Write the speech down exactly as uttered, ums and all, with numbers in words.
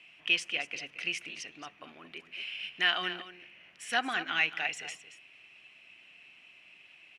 keskiaikaiset kristilliset mappamundit. Nämä on samanaikaisesti